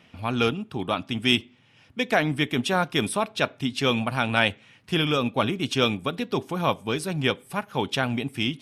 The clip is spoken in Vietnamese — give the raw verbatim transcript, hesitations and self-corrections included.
hóa lớn, thủ đoạn tinh vi. Bên cạnh việc kiểm tra kiểm soát chặt thị trường mặt hàng này, thì lực lượng quản lý thị trường vẫn tiếp tục phối hợp với doanh nghiệp phát khẩu trang miễn phí